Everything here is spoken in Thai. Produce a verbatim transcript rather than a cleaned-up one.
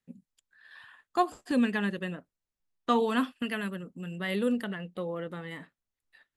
ก็คือมันกำลังจะเป็นแบบโตเนาะมันกำลังเป็นเหมือนวัยรุ่นกำลังโตอะไรประมาณเนี้ย